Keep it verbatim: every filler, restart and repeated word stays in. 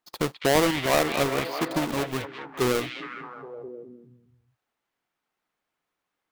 stopped falling while I was sitting over there.